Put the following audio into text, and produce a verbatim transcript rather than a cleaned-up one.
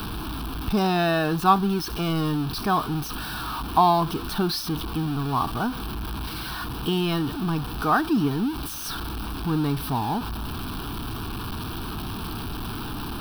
uh, zombies and skeletons all get toasted in the lava. And my guardians, when they fall,